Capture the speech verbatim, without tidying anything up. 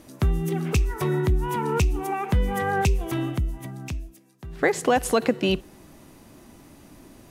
First, let's look at the